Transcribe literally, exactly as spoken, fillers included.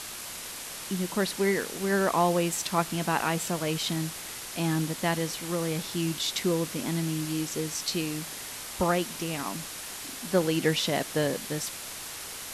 you know, of course, we're we're always talking about isolation, and that that is really a huge tool the enemy uses to break down the leadership, the this